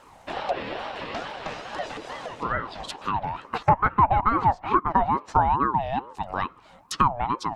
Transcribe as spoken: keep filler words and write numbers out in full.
Jesus, Katie. I was trying on for like ten minutes of